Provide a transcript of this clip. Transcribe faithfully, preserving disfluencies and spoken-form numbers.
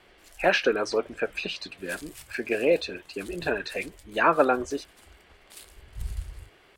Hersteller sollten verpflichtet werden, für Geräte, die am Internet hängen, jahrelang sicher